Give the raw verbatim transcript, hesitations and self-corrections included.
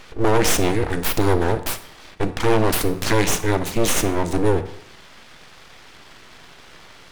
Marcia and Star Wars, and Thomas and Chris and History of the World.